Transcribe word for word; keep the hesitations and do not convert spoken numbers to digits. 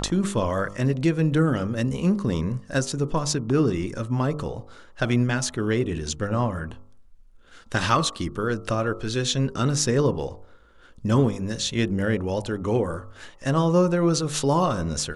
too far and had given Durham an inkling as to the possibility of Michael having masqueraded as Bernard. The housekeeper had thought her position unassailable, knowing that she had married Walter Gore, and although there was a flaw in the